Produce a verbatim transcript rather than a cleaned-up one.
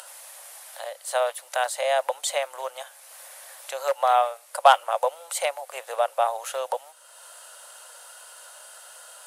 Đấy, sau đó chúng ta sẽ bấm xem luôn nhé. Trường hợp mà các bạn mà bấm xem không kịp thì bạn vào hồ sơ bấm